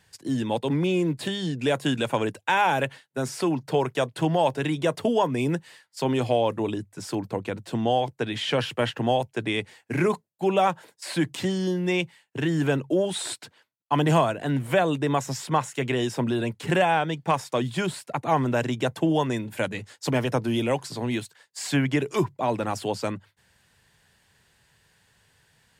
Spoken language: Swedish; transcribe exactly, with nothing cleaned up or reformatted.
i mat. Och min tydliga, tydliga favorit är den soltorkad tomat rigatonin, som ju har då lite soltorkade tomater, det är körsbärstomater, det är rucola, zucchini, riven ost. Ja, men ni hör, en väldigt massa smaskiga grejer som blir en krämig pasta. Just att använda rigatonin, Freddy, som jag vet att du gillar också, som just suger upp all den här såsen.